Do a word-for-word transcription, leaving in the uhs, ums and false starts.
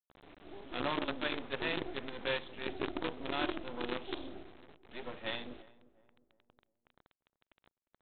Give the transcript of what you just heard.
along the find the hand giving the best races, both national winners, River Hen.